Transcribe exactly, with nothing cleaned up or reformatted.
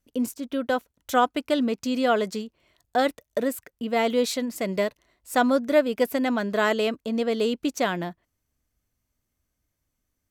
institute of tropical meteorology, earth risk evaluation centre, സമുദ്ര വികസന മന്ത്രാലയം എന്നിവ ലയിപ്പിച്ചാണ്